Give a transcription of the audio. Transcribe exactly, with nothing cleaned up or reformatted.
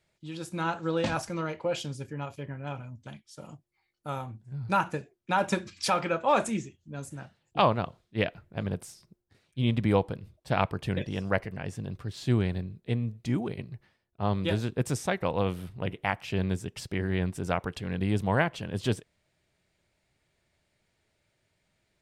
you're just not really asking the right questions if you're not figuring it out, I don't think. So um, yeah. not to, not to chalk it up. Oh, it's easy. No, it's not. Oh no. Yeah. I mean, it's, you need to be open to opportunity yes. and recognizing and pursuing and in doing. Um, yeah. a, it's a cycle of like action is experience, is opportunity, is more action. It's just